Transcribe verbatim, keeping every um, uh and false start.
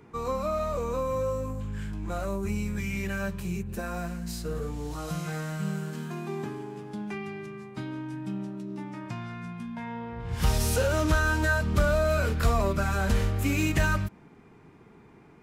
Oh, mawiwira kita semua. Semangat berkobar, tidak